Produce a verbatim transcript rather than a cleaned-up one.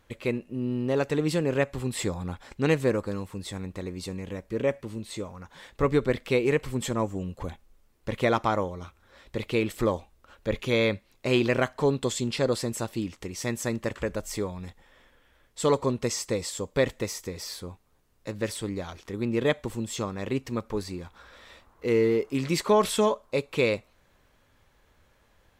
Perché nella televisione il rap funziona. Non è vero che non funziona in televisione il rap. Il rap funziona. Proprio perché il rap funziona ovunque. Perché è la parola. Perché è il flow. Perché è il racconto sincero senza filtri, senza interpretazione. Solo con te stesso, per te stesso e verso gli altri. Quindi il rap funziona, il ritmo è poesia. Eh, il discorso è che